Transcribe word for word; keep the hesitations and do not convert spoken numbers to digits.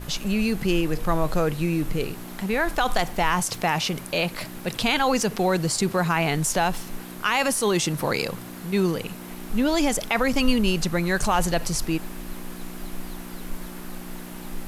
U U P with promo code U U P. Have you ever felt that fast fashion ick, but can't always afford the super high-end stuff? I have a solution for you. Nuuly. Nuuly has everything you need to bring your closet up to speed.